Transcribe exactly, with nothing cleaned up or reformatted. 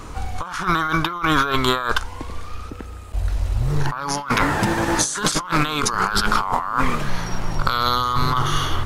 I didn't even do anything yet. I wonder, since my neighbor has a car, um,